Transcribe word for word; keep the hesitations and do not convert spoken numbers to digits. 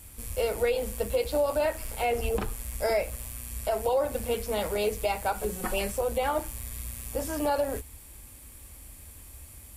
it raised the pitch a little bit as you, or it, it lowered the pitch and then it raised back up as the fan slowed down. This is another